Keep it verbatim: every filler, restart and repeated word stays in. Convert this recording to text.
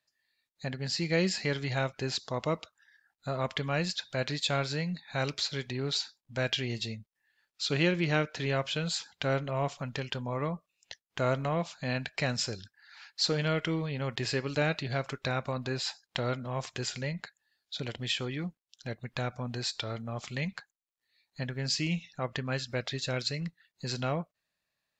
And you can see, guys, here we have this pop-up, uh, optimized battery charging helps reduce battery aging. So here we have three options: turn off until tomorrow, turn off, and cancel. So in order to you know disable that, you have to tap on this turn off this link. So let me show you. Let me tap on this turn off link, and you can see optimized battery charging is now